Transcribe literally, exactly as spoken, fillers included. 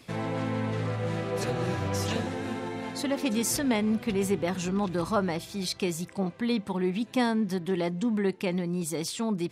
Cela fait des semaines que les hébergements de Rome affichent quasi complets pour le week-end de la double canonisation des